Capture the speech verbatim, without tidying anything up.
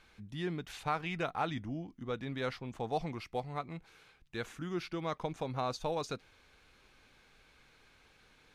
Deal mit Faride Alidou, über den wir ja schon vor Wochen gesprochen hatten. Der Flügelstürmer kommt vom H S V aus der